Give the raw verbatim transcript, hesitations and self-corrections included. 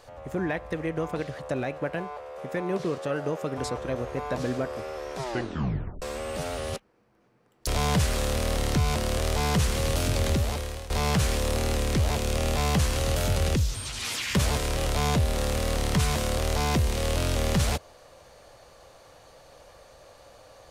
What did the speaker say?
If you like the video, don't forget to hit the like button. If you are new to our channel, don't forget to subscribe and hit the bell button. Thank you.